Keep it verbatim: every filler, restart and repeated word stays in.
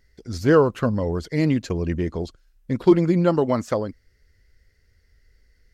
zero-turn mowers, and utility vehicles, including the number one selling